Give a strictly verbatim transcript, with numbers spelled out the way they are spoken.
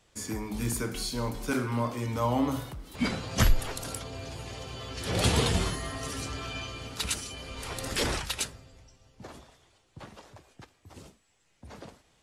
C'est une déception tellement énorme.